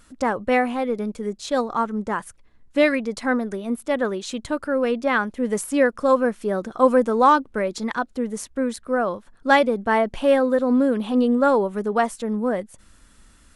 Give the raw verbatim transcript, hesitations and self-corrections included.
out bareheaded into the chill autumn dusk. Very determinedly and steadily she took her way down through the sere clover field, over the log bridge and up through the spruce grove, lighted by a pale little moon hanging low over the western woods.